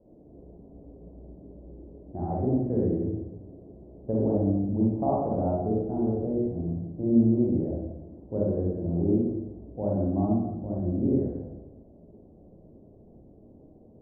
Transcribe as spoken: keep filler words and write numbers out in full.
Now, I can assure you that when we talk about this conversation in the media, whether it's in a week, or in a month, or in a year,